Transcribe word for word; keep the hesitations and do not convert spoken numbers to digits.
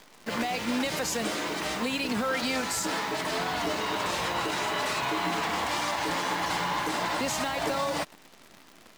Magnificent, leading her Utes. This night, though,